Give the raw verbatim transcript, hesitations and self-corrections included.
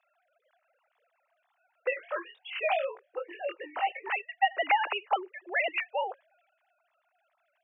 Their first show was hosted by Knight at the Guy Coast Ranch Wolf.